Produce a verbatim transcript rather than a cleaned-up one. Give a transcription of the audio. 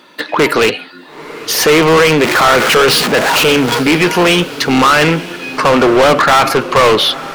quickly, savoring the characters that came vividly to mind from the well-crafted prose.